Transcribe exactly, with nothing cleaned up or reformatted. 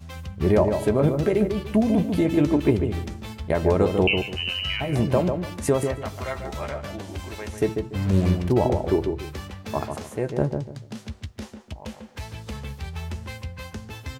Virei, ó, você vai recuperei tudo que aquilo que eu perdi. E agora eu tô... Mas então, se eu acertar por agora, o lucro vai ser muito alto. Ó, acerta.